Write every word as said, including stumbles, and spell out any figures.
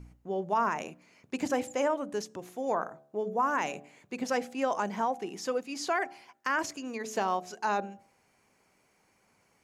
Well, why? Because I failed at this before. Well, why? Because I feel unhealthy. So if you start asking yourselves, um,